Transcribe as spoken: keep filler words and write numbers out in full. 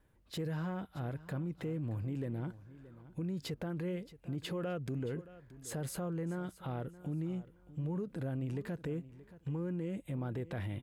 ᱪᱮᱨᱦᱟ ᱟᱨ ᱠᱟᱹᱢᱤᱛᱮ ᱢᱚᱦᱱᱤ ᱞᱮᱱᱟ᱾ ᱩᱱᱤ ᱪᱮᱛᱟᱱ ᱨᱮ ᱱᱤᱪᱷᱚᱲᱟ ᱫᱩᱞᱟᱹᱲ ᱥᱟᱨᱥᱟᱣ ᱞᱮᱱᱟ ᱟᱨ ᱩᱱᱤ ᱢᱩᱲᱩᱫ ᱨᱟᱹᱱᱤ ᱞᱮᱠᱟᱛᱮ ᱢᱟᱹᱱ ᱮ ᱮᱢᱟᱫᱮ ᱛᱟᱦᱮᱸ᱾